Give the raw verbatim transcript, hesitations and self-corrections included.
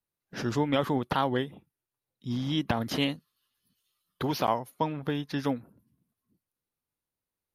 史书描述他为以一挡千，独扫风飞之众。